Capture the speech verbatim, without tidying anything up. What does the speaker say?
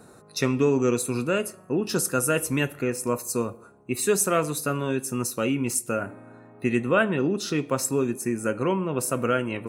Чем долго рассуждать, лучше сказать меткое словцо, и все сразу становится на свои места. Перед вами лучшие пословицы из огромного собрания